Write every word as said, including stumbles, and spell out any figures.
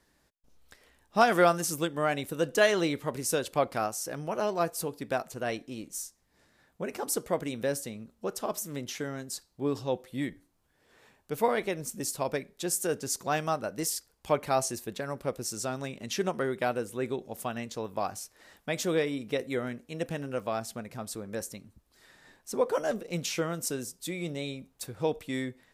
Hi everyone, this is Luke Moroney for the Daily Property Search Podcast, and what I'd like to talk to you about today is, when it comes to property investing, what types of insurance will help you? Before I get into this topic, just a disclaimer that this podcast is for general purposes only and should not be regarded as legal or financial advice. Make sure that you get your own independent advice when it comes to investing. So what kind of insurances do you need to help you